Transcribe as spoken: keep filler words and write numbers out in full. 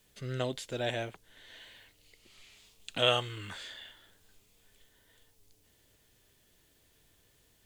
notes that I have. Um,